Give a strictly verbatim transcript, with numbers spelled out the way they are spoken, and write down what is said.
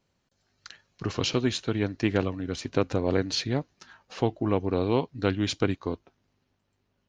Professor d'Història Antiga a la Universitat de València, fou col·laborador de Lluís Pericot.